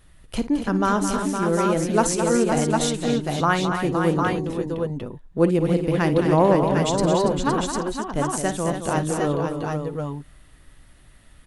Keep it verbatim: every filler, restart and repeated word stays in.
Kitten, a mass of fury and lust for revenge, flying through the window. William hid behind a laurel bush till all passed, then set off down the road.